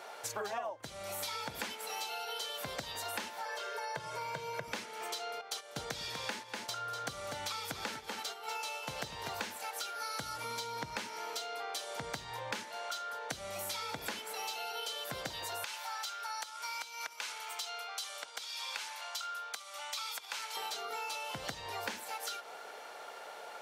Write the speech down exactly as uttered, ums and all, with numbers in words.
for help.